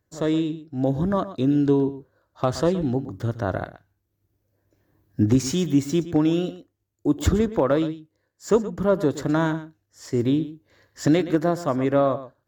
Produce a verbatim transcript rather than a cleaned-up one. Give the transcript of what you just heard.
ହସଇ ମୋହନ ଇନ୍ଦୁ ହସଇ ମୁଗ୍ଧ ତାରା। ଦିଶି ଦିଶି ପୁଣି ଉଛୁଳି ପଡ଼ଇ ଶୁଭ୍ର ଜୋଛନା ଶିରି ସ୍ନିଗ୍ଧ ସମୀର